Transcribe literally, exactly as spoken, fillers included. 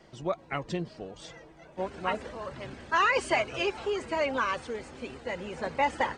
were out in force. I support him. I said if he's telling lies through his teeth, then he's the best at